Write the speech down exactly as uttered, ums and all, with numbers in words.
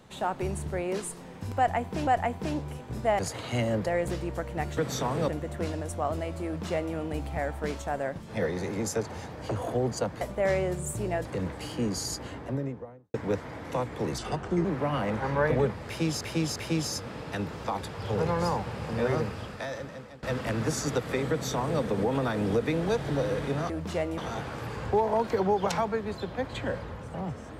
shopping sprees. But I think, but I think that hand. there is a deeper connection song. between them as well, and they do genuinely care for each other. Here, he, he says he holds up. There is, you know, in peace, and then he rhymes it with thought police. How can you rhyme the word peace, peace, peace, and thought police? I don't know. I'm you know? And, and, and, and, and this is the favorite song of the woman I'm living with. You know, genuine. Uh, well, okay. Well, but how big is the picture? Oh.